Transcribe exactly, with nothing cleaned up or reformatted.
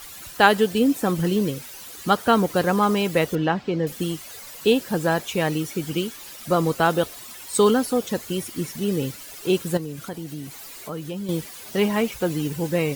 ताजुद्दीन संभली ने मक्का मुकर्रमा में बैतुल्लाह के नज़दीक एक हज़ार छियालीस हिजरी व मुताबिक सोलह सौ छत्तीस ईस्वी में एक ज़मीन खरीदी और यहीं रिहाइश पजीर हो गए।